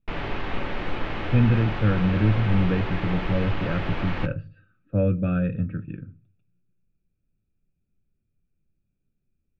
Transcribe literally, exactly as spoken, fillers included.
Candidates are admitted on the basis of a policy aptitude test, followed by interview.